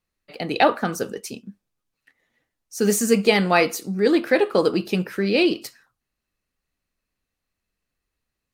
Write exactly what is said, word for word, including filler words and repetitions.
and the outcomes of the team. So this is, again, why it's really critical that we can create